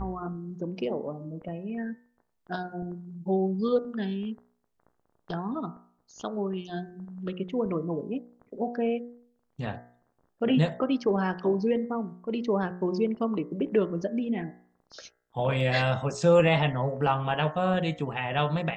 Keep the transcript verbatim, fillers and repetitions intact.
màu um, giống kiểu uh, mấy cái uh, hồ gươm này đó, xong rồi uh, mấy cái chùa nổi nổi ấy cũng ok. Dạ. Có đi Nếu có đi chùa Hà Cầu Duyên không? Có đi chùa Hà Cầu Duyên không để cũng biết đường và dẫn đi nào. hồi à, hồi xưa ra Hà Nội một lần mà đâu có đi chùa Hà đâu, mấy bạn